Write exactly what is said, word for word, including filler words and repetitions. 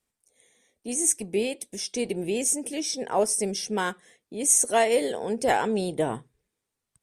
Dieses Gebet besteht im Wesentlichen aus dem Schma Jisrael und der Amida.